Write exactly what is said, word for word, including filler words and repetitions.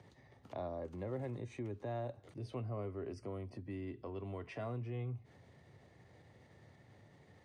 Uh, I've never had an issue with that. This one, however, is going to be a little more challenging.